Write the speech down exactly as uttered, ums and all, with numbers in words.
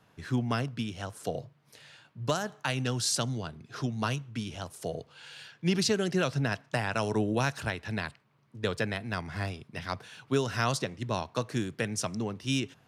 who might be helpful but I know someone who might be helpful นี่ไม่ใช่เรื่องที่เราถนัดแต่เรารู้ว่าใครถนัดเดี๋ยวจะแนะนำให้นะครับ Will House อย่างที่บอกก็คือเป็นสำนวนที่